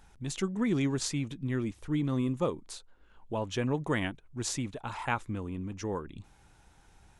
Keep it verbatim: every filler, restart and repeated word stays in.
Mister Greeley received nearly three million votes, while General Grant received a half million majority.